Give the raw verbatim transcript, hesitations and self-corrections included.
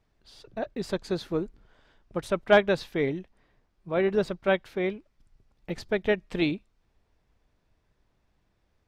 is successful, but subtract has failed. Why did the subtract fail? Expected three,